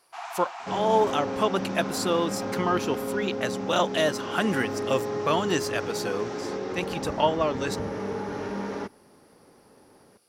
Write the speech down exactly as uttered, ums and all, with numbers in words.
For all our public episodes, commercial free, as well as hundreds of bonus episodes, thank you to all our listeners.